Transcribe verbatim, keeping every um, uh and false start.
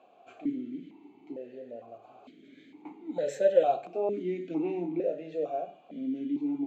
मैं सर तो ये करें अभी जो है मैं भी जो